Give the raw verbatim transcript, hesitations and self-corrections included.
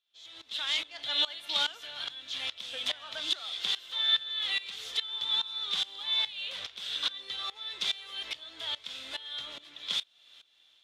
Try and get them like slow, but don't let them drop.